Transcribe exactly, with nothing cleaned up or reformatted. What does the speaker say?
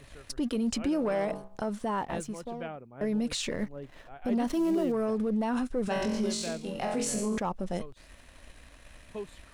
beginning to be aware of that as he swallowed the berry mixture, like, but nothing in the world would now have prevented him drinking every single drop of it.